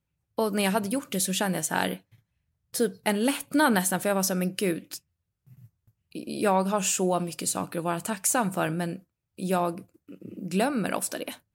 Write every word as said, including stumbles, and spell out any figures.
Och när jag hade gjort det så kände jag så här, typ en lättnad nästan. För jag var så här, men gud, jag har så mycket saker att vara tacksam för, men jag glömmer ofta det.